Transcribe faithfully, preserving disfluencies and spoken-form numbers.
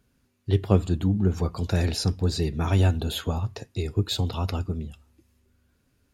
L'épreuve de double voit quant à elle s'imposer Marianne de Swardt et Ruxandra Dragomir.